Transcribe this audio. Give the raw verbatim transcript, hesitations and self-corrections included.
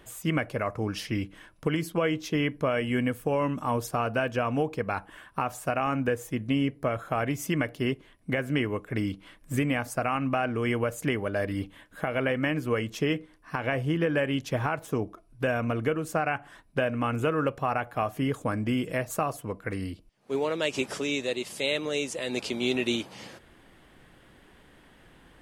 سیمه کې راټول شي. پولیس وایي چې په یونیفورم او ساده جامو کې به افسران د سیدنی په ښاري سیمه کې غزمې وکړي. ځینې افسران به لوی وسلې ولري. ښاغلی مینز وایي چې هغه هیله لري چې هر څوک د ملګرو سره د نمانځلو لپاره کافي خوندي احساس وکړي. We want to make it clear that if families and the community